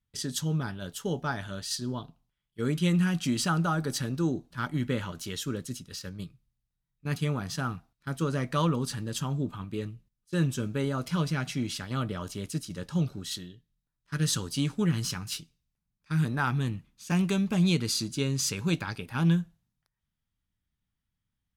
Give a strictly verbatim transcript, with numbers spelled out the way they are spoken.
是充满了挫败和失望。有一天，他沮丧到一个程度，他预备好结束了自己的生命。那天晚上，他坐在高楼层的窗户旁边，正准备要跳下去，想要了结自己的痛苦时，他的手机忽然响起。他很纳闷，三更半夜的时间，谁会打给他呢？